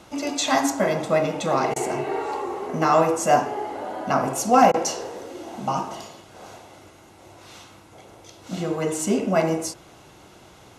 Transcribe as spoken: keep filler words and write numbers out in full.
It's transparent when it dries. Now it's uh, now it's white, but you will see when it's